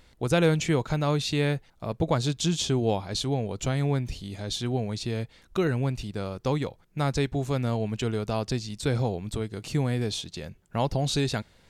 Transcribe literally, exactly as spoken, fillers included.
我在留言区有看到一些呃，不管是支持我还是问我专业问题，还是问我一些个人问题的都有。那这一部分呢，我们就留到这集最后，我们做一个 Q and A 的时间。然后同时也想